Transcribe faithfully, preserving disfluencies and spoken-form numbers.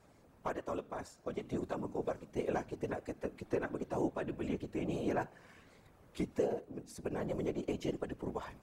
pada tahun lepas, objektif utama Gobar kita ialah kita nak kita, kita nak beritahu pada belia kita ini ialah kita sebenarnya menjadi ejen pada perubahan.